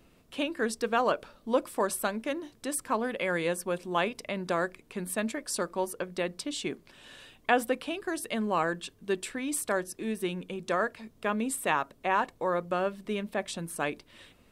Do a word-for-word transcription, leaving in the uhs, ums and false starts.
Cankers develop. Look for sunken, discolored areas with light and dark concentric circles of dead tissue. As the cankers enlarge, the tree starts oozing a dark, gummy sap at or above the infection site.